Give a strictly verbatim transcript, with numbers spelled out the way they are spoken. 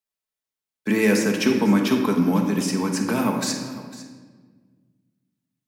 Priėjęs arčiau pamačiau, kad moteris jau atsigavusi.